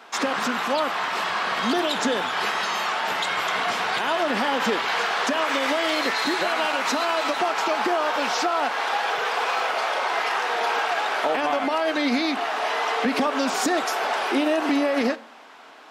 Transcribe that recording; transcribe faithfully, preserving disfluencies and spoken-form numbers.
Steps in front. Middleton. Allen has it. Down the lane. He ran out of time. The Bucks don't get off his shot. Oh and my. the Miami Heat become the sixth in N B A hit.